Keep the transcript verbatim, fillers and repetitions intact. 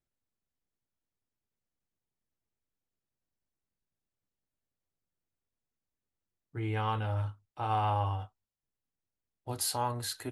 Rihanna. Uh, what songs could